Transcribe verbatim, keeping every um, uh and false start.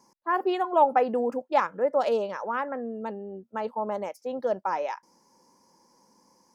ถ้าพี่ต้องลงไปดูทุกอย่างด้วยตัวเองอะว่านมันมัน micro managing เกินไปอะ